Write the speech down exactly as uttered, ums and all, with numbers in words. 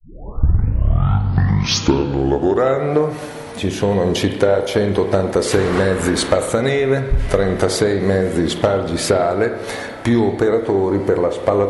Stanno lavorando, ci sono in città centottantasei mezzi spazzaneve, trentasei mezzi spargisale, più operatori per la spalla